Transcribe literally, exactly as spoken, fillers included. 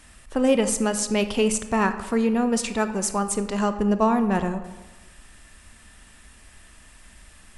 Philetus must make haste back, for you know Mister Douglas wants him to help in the barn meadow.